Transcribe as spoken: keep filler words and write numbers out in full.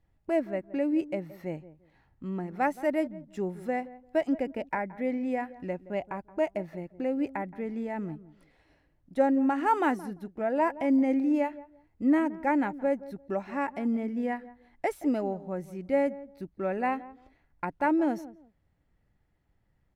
kpe eve kple wuieve me va se ɖe dzove ƒe ŋkeke adrelia le ƒe akpe eve kple wuiadrelia me. John Mahama zu dukplɔla enelia na Ghana ƒe dukplɔha enelia esime wòxɔ zi ɖe dukplɔla Atameus